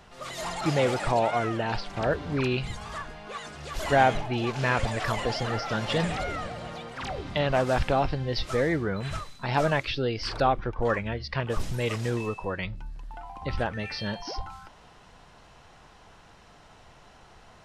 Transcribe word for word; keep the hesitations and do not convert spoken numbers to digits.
you may recall our last part, we grabbed the map and the compass in this dungeon, and I left off in this very room. I haven't actually stopped recording, I just kind of made a new recording, if that makes sense.